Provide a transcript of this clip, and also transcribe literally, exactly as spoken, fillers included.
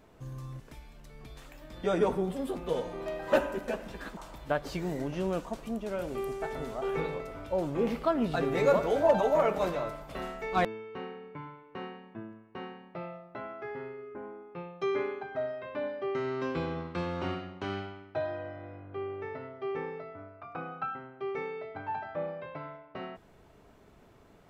야, 야, 오줌 쌌다. 나 지금 오줌을 커피인 줄 알고 이렇게 닦은 거야? 어, 왜 헷갈리지? 아니, 내가 너가, 너가 알 거 아니야. 아니.